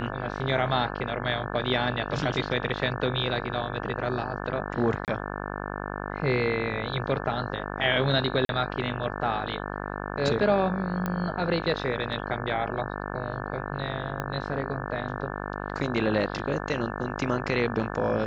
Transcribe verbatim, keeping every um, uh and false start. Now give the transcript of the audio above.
una signora macchina, ormai ha un po' di anni, ha toccato i suoi trecentomila chilometri tra l'altro. Urca. È importante, è una di quelle macchine immortali. Eh, sì. Però mh, avrei piacere nel cambiarla, comunque, ne, ne sarei contento. Quindi l'elettrico, e te non, non ti mancherebbe un po'